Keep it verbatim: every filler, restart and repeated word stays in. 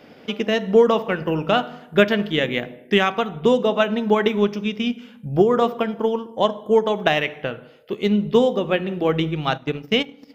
के तहत board of control का गठन किया गया। तो यहां पर दो गवर्निंग बॉडी हो चुकी थी, बोर्ड ऑफ कंट्रोल और कोर्ट ऑफ डायरेक्टर। तो इन दो गवर्निंग बॉडी के माध्यम से